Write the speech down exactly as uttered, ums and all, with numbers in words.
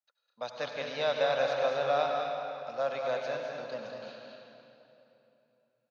Bazterkeria beharrezkoa dela aldarrikatzen dutenek.